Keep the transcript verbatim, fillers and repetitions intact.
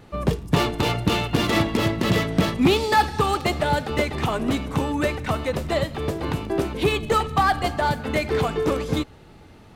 みんなと出たって蚊に声かけて、広場出たって蚊と